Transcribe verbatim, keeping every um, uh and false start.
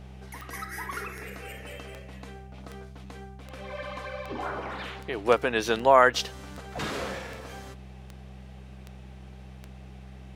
Okay, weapon is enlarged.